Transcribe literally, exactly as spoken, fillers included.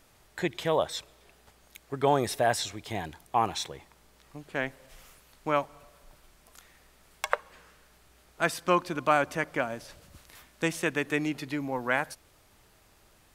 could kill us. We're going as fast as we can, honestly. Okay. Well, I spoke to the biotech guys. They said that they need to do more rats.